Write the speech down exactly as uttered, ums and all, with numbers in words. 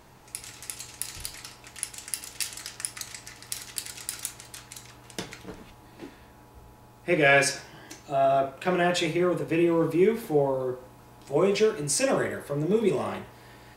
Hey guys, uh, coming at you here with a video review for Voyager Incinerator from the movie line.